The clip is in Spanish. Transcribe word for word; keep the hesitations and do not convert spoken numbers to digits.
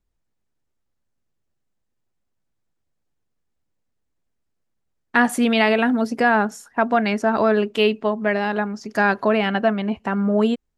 Ah, sí, mira que las músicas japonesas o el K-pop, ¿verdad? La música coreana también está muy